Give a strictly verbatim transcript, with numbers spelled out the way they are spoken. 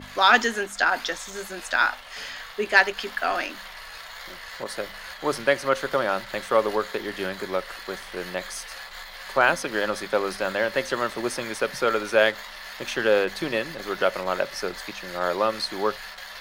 Law doesn't stop. Justice doesn't stop. We got to keep going. Well said. Listen, thanks so much for coming on. Thanks for all the work that you're doing. Good luck with the next class of your N O C Fellows down there. And thanks everyone for listening to this episode of The Zag. Make sure to tune in as we're dropping a lot of episodes featuring our alums who work